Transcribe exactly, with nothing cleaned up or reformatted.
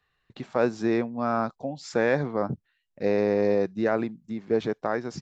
que fazer uma conserva eh, de, ali- de vegetais assim